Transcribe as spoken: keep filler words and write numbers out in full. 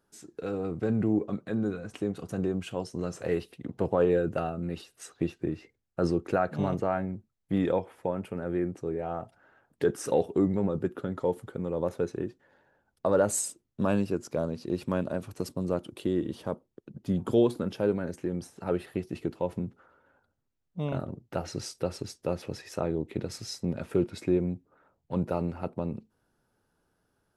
äh, wenn du am Ende deines Lebens auf dein Leben schaust und sagst, ey, ich bereue da nichts richtig. Also klar kann man Mhm. sagen, wie auch vorhin schon erwähnt, so ja, du hättest auch irgendwann mal Bitcoin kaufen können oder was weiß ich. Aber das meine ich jetzt gar nicht. Ich meine einfach, dass man sagt, okay, ich habe die großen Entscheidungen meines Lebens habe ich richtig getroffen. Mhm. Ähm, das ist, das ist das, was ich sage, okay, das ist ein erfülltes Leben. Und dann hat man